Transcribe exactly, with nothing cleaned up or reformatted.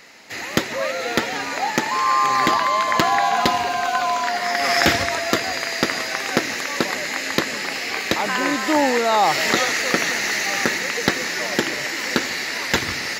Addirittura!